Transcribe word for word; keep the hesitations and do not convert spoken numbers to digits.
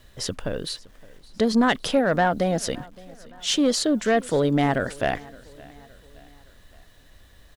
I suppose, does not care about dancing. She is so dreadfully matter-of-fact.